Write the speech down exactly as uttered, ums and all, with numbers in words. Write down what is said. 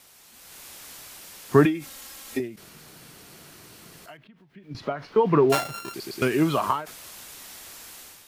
Pretty big. I keep repeating spec skill, but it was, it was a high.